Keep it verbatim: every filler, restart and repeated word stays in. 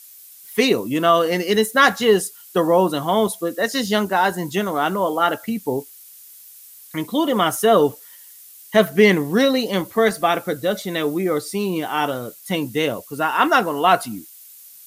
feel, you know, and, and it's not just the Rose and Holmes split. That's just young guys in general. I know a lot of people, including myself, have been really impressed by the production that we are seeing out of Tank Dell. Because I'm not going to lie to you.